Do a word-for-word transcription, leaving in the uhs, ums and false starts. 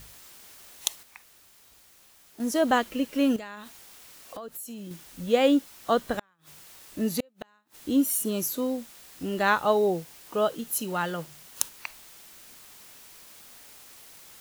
Nzwe ba kliklinga oti yei otra nzwe ba insiensu nga owo kro iti walo.